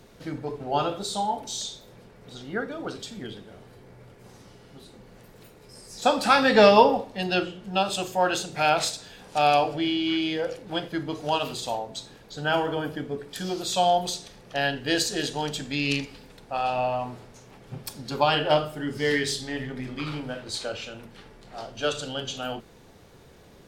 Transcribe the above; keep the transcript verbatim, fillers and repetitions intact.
through book one of the Psalms. Was it a year ago or was it two years ago? Some time ago, in the not so far distant past, uh, we went through book one of the Psalms. So now we're going through book two of the Psalms, and this is going to be um, divided up through various men who will be leading that discussion. Uh, Justin Lynch and I will